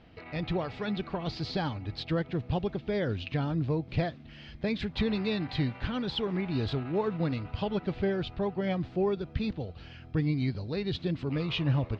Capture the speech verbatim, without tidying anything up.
And to our friends across the Sound, it's Director of Public Affairs, John Voquette. Thanks for tuning in to Connoisseur Media's award-winning public affairs program for the people, bringing you the latest information to help